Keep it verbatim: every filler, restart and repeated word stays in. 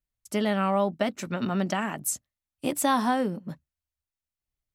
Still in our old bedroom at Mum and Dad's. It's a home.